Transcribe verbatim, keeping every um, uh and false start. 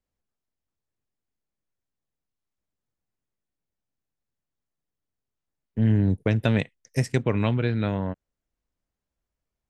Mm, cuéntame, es que por nombres no.